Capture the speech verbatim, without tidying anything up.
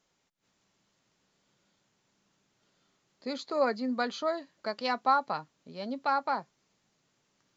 ты что один большой как я папа я не папа